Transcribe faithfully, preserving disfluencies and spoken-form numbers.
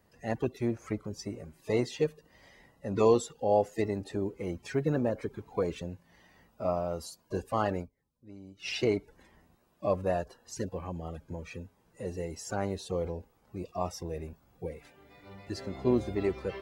amplitude, frequency, and phase shift. And those all fit into a trigonometric equation uh, defining the shape of that simple harmonic motion as a sinusoidally oscillating wave. This concludes the video clip